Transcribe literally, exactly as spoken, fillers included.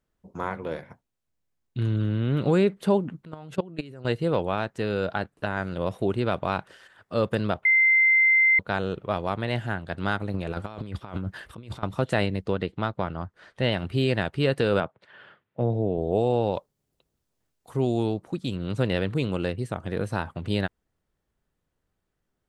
มากเลยครับอืมอุ้ยโชคน้องโชคดีจังเลยที่แบบว่าเจออาจารย์หรือว่าครูที่แบบว่าเออเป็นแบบการแบบว่าไม่ได้ห่างกันมากอะไรเงี้ยแล้วก็มีความเขามีความเข้าใจในตัวเด็กมากกว่าเนาะแต่อย่างพี่เนี่ยพี่จะเจอแบบโอ้โหครูผู้หญิงส่วนใหญ่เป็นผู้หญิงหมดเลยที่สอนคณิตศาสตร์ของพี่นะ